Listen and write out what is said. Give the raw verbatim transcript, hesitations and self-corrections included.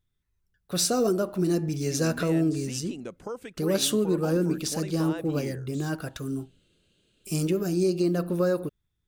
Ku ssaawa nga kumi na bbiri ez'akawungeezi tewasuubirwayo mikisa gya nkuba yadde n'akatono. Enjuba yo egenda kuvayo ku